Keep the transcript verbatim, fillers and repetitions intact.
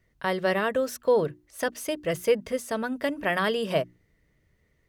Alvarado score सबसे प्रसिद्ध समंकन प्रणाली है।